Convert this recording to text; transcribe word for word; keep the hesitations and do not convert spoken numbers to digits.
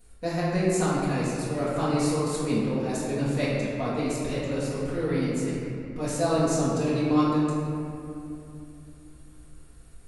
There have been some cases where a funny sort of swindle has been effected by these peddlers or pruriency by selling some dirty-minded